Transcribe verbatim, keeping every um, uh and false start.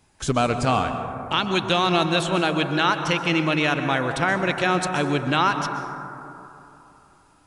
amount of time. I'm with Don on this one. I would not take any money out of my retirement accounts. I would not